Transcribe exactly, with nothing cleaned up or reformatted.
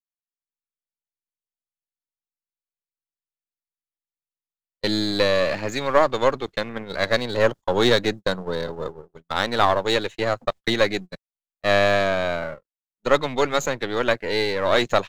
ال هزيم الرعد برضه كان من الأغاني اللي هي القوية جدًا و و والمعاني العربية اللي فيها ثقيلة جدًا. آآ Dragon Ball مثلًا كان بيقول لك إيه، رأيت الحق